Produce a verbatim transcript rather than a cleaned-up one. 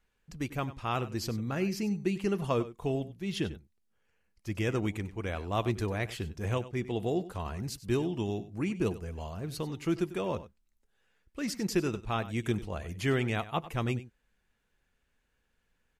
to become part of this amazing beacon of hope called Vision. Together we can put our love into action to help people of all kinds build or rebuild their lives on the truth of God. Please consider the part you can play during our upcoming